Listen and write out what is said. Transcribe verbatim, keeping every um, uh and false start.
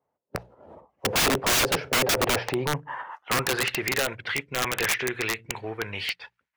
Obwohl die Preise später wieder stiegen, lohnte sich die Wiederinbetriebnahme der stillgelegten Grube nicht.